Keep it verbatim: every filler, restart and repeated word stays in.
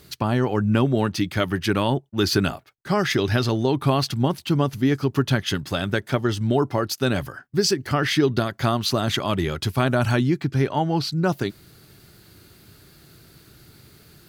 Expire or no warranty coverage at all? Listen up. CarShield has a low-cost month-to-month vehicle protection plan that covers more parts than ever. Visit carshield.com slash audio to find out how you could pay almost nothing.